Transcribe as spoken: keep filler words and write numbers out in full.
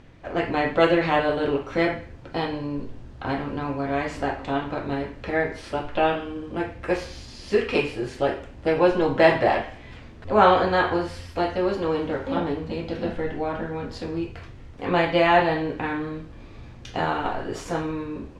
Like my brother had a little crib, and I don't know what I slept on, but my parents slept on like a suitcases, like there was no bed bed. Well, and that was like there was no indoor plumbing. They delivered water once a week. And my dad and um, uh, some